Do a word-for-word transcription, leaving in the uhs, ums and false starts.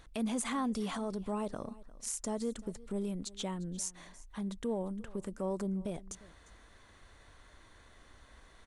In his hand he held a bridle, studded with brilliant gems, and adorned with a golden bit.